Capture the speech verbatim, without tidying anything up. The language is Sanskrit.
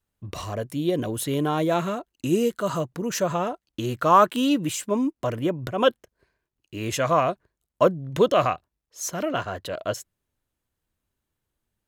भारतीयनौसेनायाः एकः पुरुषः एकाकी विश्वं पर्यभ्रमत्, एषः अद्भुतः, सरलः च अस्ति।